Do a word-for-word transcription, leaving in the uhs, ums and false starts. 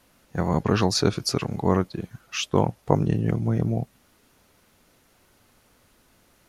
Я воображался офицером гвардии, что, по мнению моему.